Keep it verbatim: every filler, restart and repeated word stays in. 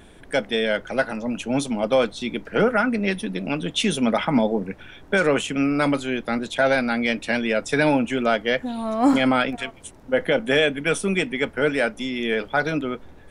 갑자기 갈라칸섬 좋은서 마도 지게 별랑게 내주된 먼저 치수마다 하마고 pero 심 남아주 단지 차례 난게 전리야 최대한 줄라게 내가 인터뷰 백업 돼 네가 숨게 네가 별이야 디 화정도